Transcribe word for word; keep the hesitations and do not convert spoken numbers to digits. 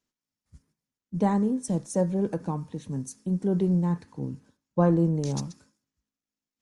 Daniels had several accomplishments, including Nat Cole, while in New York.